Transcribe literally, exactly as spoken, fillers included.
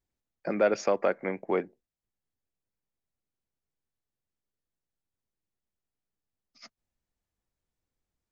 Andar a saltar que nem um coelho.